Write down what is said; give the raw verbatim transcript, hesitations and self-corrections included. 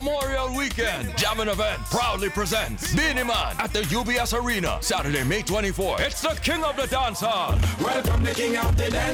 Memorial Weekend Jammin' Event proudly presents Beenie Man at the U B S Arena, Saturday, May twenty-fourth. It's the king of the dance hall. Welcome the king of the dance.